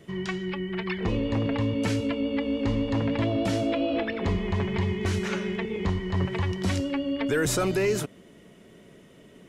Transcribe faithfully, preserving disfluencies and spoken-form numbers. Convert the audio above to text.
There are some days